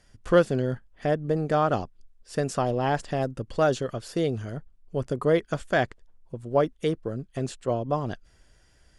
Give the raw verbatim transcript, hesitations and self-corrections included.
prisoner had been got up, since I last had the pleasure of seeing her, with a great effect of white apron and straw bonnet.